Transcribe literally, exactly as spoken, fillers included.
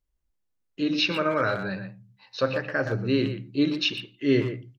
Ele tinha uma namorada, né? Só que a casa dele, ele tinha.